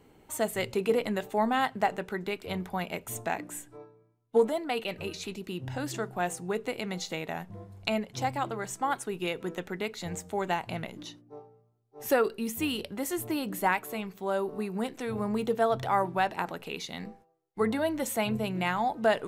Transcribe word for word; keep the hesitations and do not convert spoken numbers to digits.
process it to get it in the format that the Predict endpoint expects. We'll then make an H T T P post request with the image data and check out the response we get with the predictions for that image. So you see, this is the exact same flow we went through when we developed our web application. We're doing the same thing now, but